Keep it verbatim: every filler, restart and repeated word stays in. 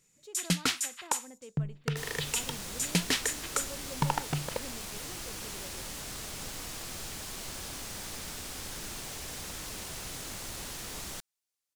வெற்றிகரமான சட்ட ஆவணத்தை படித்து அதை முழுமையாக புரிந்து கொள்வது என்பது என்னை பெருமைப்படுத்துகிறது.